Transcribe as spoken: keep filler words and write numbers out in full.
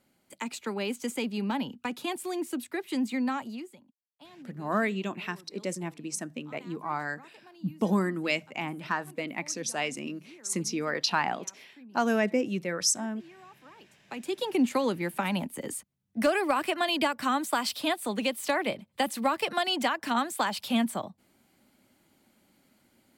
extra ways to save you money by canceling subscriptions you're not using. Entrepreneur, you don't have to, it doesn't have to be something that you are born with and have been exercising since you were a child. Although I bet you there were some. By taking control of your finances. Go to rocketmoney.com slash cancel to get started. That's rocketmoney.com slash cancel.